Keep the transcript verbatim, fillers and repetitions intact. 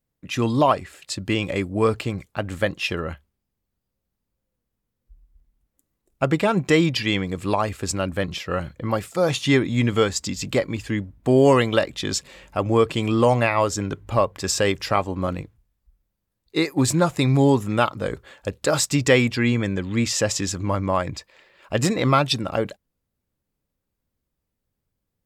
your life to being a working adventurer. I began daydreaming of life as an adventurer in my first year at university to get me through boring lectures and working long hours in the pub to save travel money. It was nothing more than that though, a dusty daydream in the recesses of my mind. I didn't imagine that I would